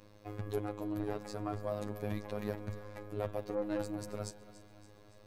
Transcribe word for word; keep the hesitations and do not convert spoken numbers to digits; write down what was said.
de una comunidad que se llama Guadalupe Victoria. La patrona es Nuestra